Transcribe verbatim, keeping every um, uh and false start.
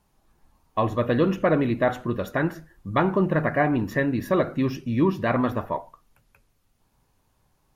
Els batallons paramilitars protestants van contraatacar amb incendis selectius i ús d'armes de foc.